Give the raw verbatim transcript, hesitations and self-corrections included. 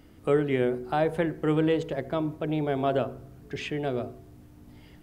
earlier, I felt privileged to accompany my mother to Srinagar.